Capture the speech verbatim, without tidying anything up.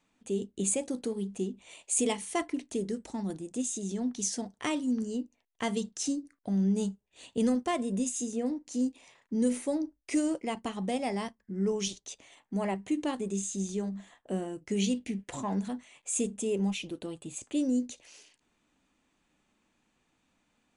Et cette autorité, c'est la faculté de prendre des décisions qui sont alignées avec qui on est. Et non pas des décisions qui ne font que la part belle à la logique. Moi, la plupart des décisions euh, que j'ai pu prendre, c'était, moi je suis d'autorité splénique,